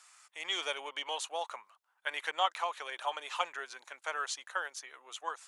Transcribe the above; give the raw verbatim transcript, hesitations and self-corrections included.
He knew that it would be most welcome, and he could not calculate how many hundreds in Confederacy currency it was worth.